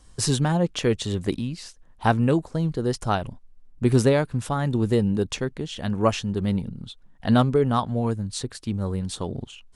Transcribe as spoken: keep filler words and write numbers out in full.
The schismatic churches of the East have no claim to this title, because they are confined within the Turkish and Russian dominions, and number not more than sixty million souls.